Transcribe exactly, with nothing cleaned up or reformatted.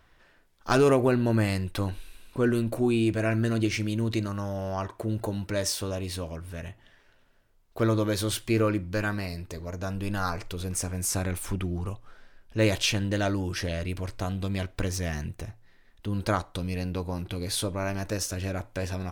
Adoro quel momento, quello in cui per almeno dieci minuti non ho alcun complesso da risolvere, quello dove sospiro liberamente, guardando in alto senza pensare al futuro. Lei accende la luce, riportandomi al presente. D'un tratto mi rendo conto che sopra la mia testa c'era appesa una